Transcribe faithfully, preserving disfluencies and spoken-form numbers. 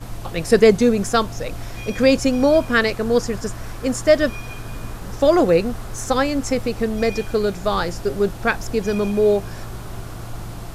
So they're doing something and creating more panic and more seriousness instead of following scientific and medical advice that would perhaps give them a more